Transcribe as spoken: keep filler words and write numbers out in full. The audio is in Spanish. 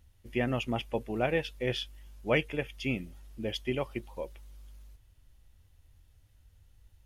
Uno de los haitianos más populares es Wyclef Jean, de estilo hip hop.